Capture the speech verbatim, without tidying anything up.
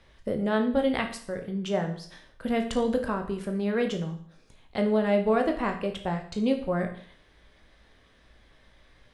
that none but an expert in gems could have told the copy from the original, and when I bore the package back to Newport,